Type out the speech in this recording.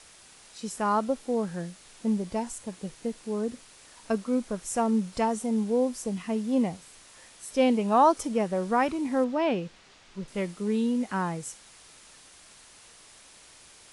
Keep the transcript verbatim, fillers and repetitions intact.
She saw before her, in the dusk of the thick wood, a group of some dozen wolves and hyenas, standing all together right in her way, with their green eyes.